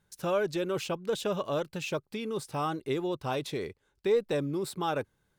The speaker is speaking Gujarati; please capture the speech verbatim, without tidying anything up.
સ્થળ જેનો શબ્દશઃ અર્થ શક્તિનું સ્થાન એવો થાય છે, તે તેમનું સ્મારક